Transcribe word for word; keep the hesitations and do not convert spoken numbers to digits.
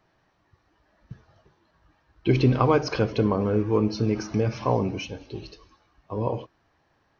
Durch den Arbeitskräftemangel wurden zunächst mehr Frauen beschäftigt, aber auch